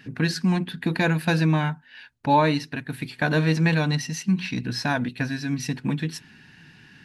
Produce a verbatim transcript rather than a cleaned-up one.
Por isso que muito que eu quero fazer uma pós para que eu fique cada vez melhor nesse sentido, sabe? Que às vezes eu me sinto muito